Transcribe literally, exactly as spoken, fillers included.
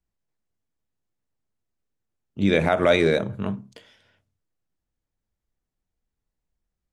Y dejarlo ahí, digamos, ¿no?